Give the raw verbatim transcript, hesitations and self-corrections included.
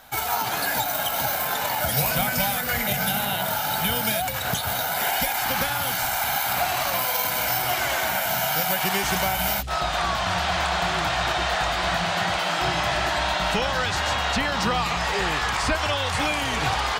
Shot clock at nine. Newman gets the bounce. Good recognition by Newman. Forrest, teardrop. Seminoles lead.